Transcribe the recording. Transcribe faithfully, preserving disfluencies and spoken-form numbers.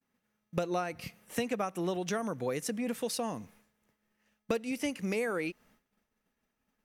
But like, think about the little drummer boy. It's a beautiful song. But do you think Mary